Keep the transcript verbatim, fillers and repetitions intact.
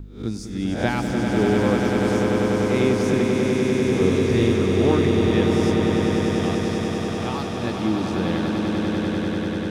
Opens the bathroom door. Dave sitting with David warning him, uh, not that he was there.